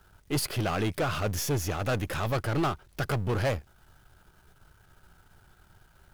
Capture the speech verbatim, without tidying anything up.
اس کھلاڑی کا حد سے زیادہ دکھاوا کرنا تکبر ہے۔